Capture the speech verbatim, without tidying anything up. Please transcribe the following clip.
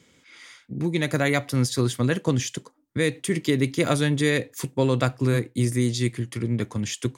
Bugüne kadar yaptığınız çalışmaları konuştuk ve Türkiye'deki az önce futbol odaklı izleyici kültürünü de konuştuk.